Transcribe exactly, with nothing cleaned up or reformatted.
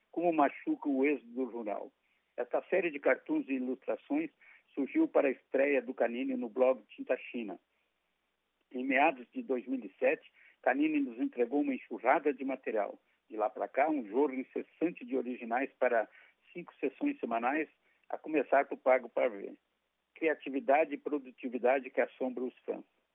como machuca o êxodo rural. Esta série de cartoons e ilustrações surgiu para a estreia do Canini no blog Tinta China. Em meados de dois mil e sete, Canini nos entregou uma enxurrada de material. De lá para cá, um jorro incessante de originais para cinco sessões semanais, a começar por Pago para Ver. Criatividade e produtividade que assombram os fãs.